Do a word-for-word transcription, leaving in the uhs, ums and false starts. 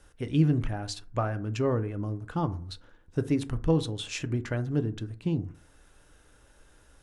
It even passed by a majority among the Commons that these proposals should be transmitted to the king.